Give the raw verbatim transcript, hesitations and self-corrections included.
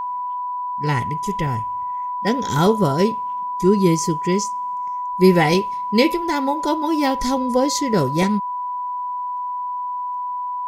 là Đức Chúa Trời, Đấng ở với Chúa Giêsu Christ. Vì vậy, nếu chúng ta muốn có mối giao thông với sứ đồ Giăng,